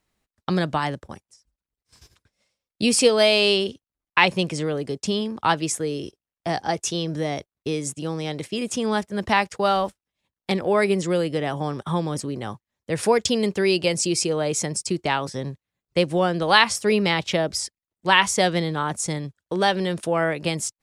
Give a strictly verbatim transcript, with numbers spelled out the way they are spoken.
I'm going to buy the points. U C L A, I think, is a really good team. Obviously, a, a team that is the only undefeated team left in the Pac twelve. And Oregon's really good at home, home, as we know. They're fourteen and three against U C L A since two thousand. They've won the last three matchups, last seven in Autzen, eleven and four against